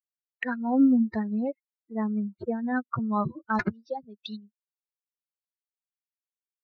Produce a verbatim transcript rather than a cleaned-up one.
Ramón Muntaner la menciona como a Villa de Tino.